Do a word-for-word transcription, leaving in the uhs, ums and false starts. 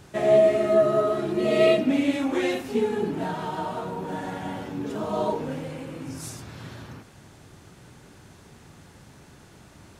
Lead me with you now and always.